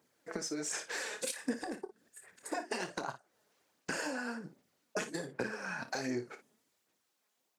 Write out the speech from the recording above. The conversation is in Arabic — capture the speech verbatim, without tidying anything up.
السويس. ايوه